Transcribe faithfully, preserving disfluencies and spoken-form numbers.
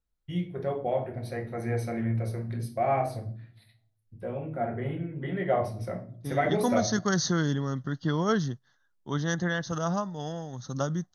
rico, até o pobre consegue fazer essa alimentação que eles passam. Então, cara, bem, bem legal, assim, sabe? Você Sim. vai E como você gostar. conheceu ele, mano? Porque hoje, hoje na internet só dá Ramon, só dá